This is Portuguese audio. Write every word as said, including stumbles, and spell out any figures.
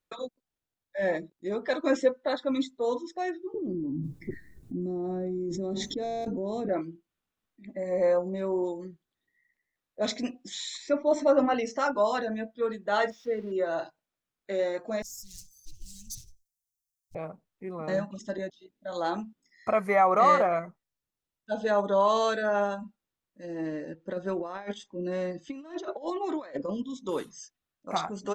Eu, é, eu quero conhecer praticamente todos os países do mundo, mas eu acho que agora é o meu. Eu acho que se eu fosse fazer uma lista agora, a minha prioridade seria é, conhecer. Tá, e lá. Eu gostaria de ir para lá Pra ver a aurora? para ver a aurora, para ver o Ártico, né? Finlândia ou Noruega, um dos dois. Eu acho que Tá. os dois